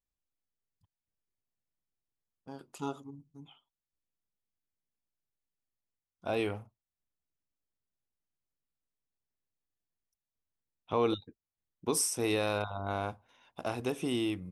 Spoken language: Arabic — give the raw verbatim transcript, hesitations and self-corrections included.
إطلاق. ايوه، هقول لك. بص، هي اهدافي